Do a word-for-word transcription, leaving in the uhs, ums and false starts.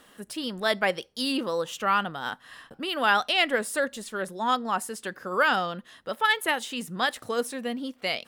the team led by the evil Astronema. Meanwhile, Andros searches for his long-lost sister Couronne, but finds out she's much closer than he thinks.